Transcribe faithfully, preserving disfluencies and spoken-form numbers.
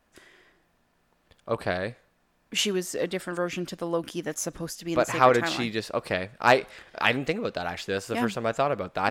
Okay. She was a different version to the Loki that's supposed to be in but the Sacred Timeline. But how did timeline. she just... Okay. I, I didn't think about that, actually. That's the yeah. first time I thought about that.